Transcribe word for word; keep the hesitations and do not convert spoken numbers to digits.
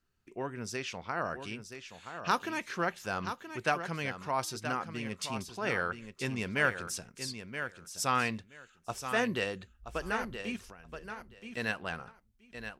Organizational hierarchy, organizational hierarchy. How can I correct them I without correct coming them across as not being a team player a team in the American sense? In the American sense. Signed, offended, but not befriended, but not in Atlanta. In Atlanta.